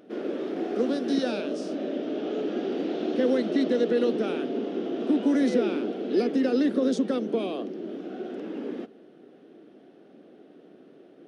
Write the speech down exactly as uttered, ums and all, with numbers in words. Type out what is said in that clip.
Rubén Díaz. Qué buen quite de pelota. Cucurella la tira lejos de su campo.